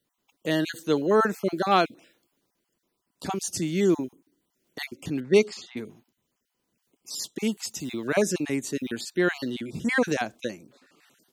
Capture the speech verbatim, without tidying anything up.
And if the word from God comes to you and convicts you, speaks to you, resonates in your spirit, and you hear that thing,